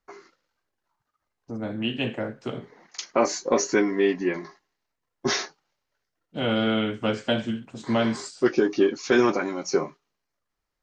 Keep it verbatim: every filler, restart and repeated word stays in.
Das ist eine Mediencharakter. Aus, aus den Medien. Äh, ich weiß gar nicht, was du meinst. Okay, okay. Film und Animation.